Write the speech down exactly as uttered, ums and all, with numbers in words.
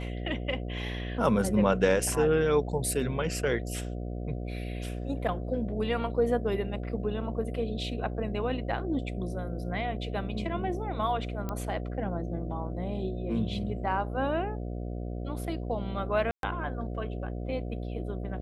Ah, mas Mas é numa muito dessa caro. é o conselho mais certo. Então, com bullying é uma coisa doida, né? Porque o bullying é uma coisa que a gente aprendeu a lidar nos últimos anos, né? Antigamente era mais Uhum, normal, acho que na nossa época era mais normal, né? E a gente uhum. lidava, não sei como. Agora, ah, não pode bater, tem que resolver na